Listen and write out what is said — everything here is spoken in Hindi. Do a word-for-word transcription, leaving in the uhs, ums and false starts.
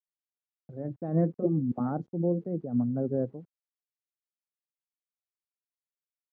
रेड प्लैनेट तो मार्स को बोलते हैं क्या, मंगल ग्रह को?